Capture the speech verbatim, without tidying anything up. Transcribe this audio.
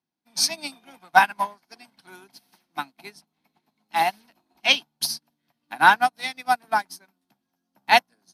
a singing group of animals that includes monkeys and apes. And I'm not the only one who likes them. Adders